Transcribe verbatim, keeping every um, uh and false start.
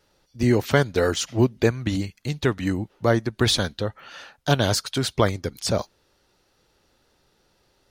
The offenders would then be interviewed by the presenter and asked to explain themselves.